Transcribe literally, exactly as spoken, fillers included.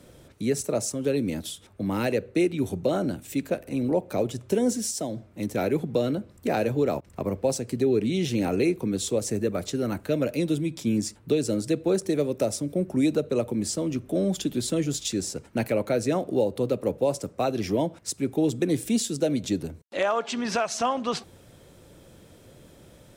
e extração de alimentos. Uma área periurbana fica em um local de transição entre a área urbana e a área rural. A proposta que deu origem à lei começou a ser debatida na Câmara em dois mil e quinze. Dois anos depois, teve a votação concluída pela Comissão de Constituição e Justiça. Naquela ocasião, o autor da proposta, Padre João, explicou os benefícios da medida. É a otimização dos